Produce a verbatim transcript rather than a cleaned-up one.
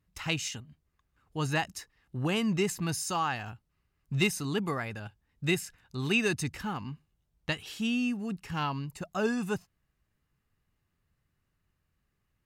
expectation was that when this Messiah, this liberator, this leader to come, that he would come to overthrow